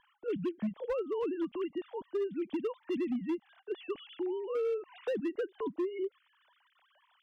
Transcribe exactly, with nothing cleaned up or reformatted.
Depuis trois ans, les autorités françaises du Quai d'Orsay et l'Élysée sur son euh, faible état de santé